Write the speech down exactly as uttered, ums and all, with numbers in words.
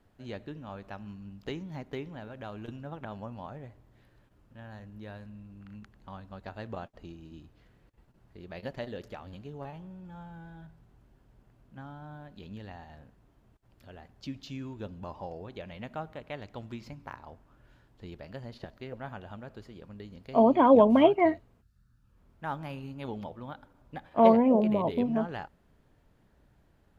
Bây giờ cứ ngồi tầm tiếng hai tiếng là bắt đầu lưng nó bắt đầu mỏi mỏi rồi, nên là giờ ngồi ngồi cà phê bệt thì thì bạn có thể lựa chọn những cái quán nó nó dạng như là gọi là chill chill gần bờ hồ á. Dạo này nó có cái cái là công viên sáng tạo, thì bạn có thể search cái hôm đó, hoặc là hôm đó tôi sẽ dẫn mình đi những cái. Ủa nó ở quận mấy ta? Nó ở ngay ngay quận một luôn á. Nó Ồ, cái, ngay quận cái địa một điểm đó là